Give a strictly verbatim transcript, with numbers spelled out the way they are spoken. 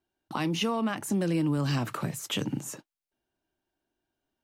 I'm sure Maximilian will have questions.